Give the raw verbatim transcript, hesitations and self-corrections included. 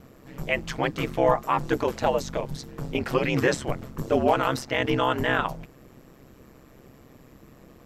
and twenty-four optical telescopes, including this one, the one I'm standing on now.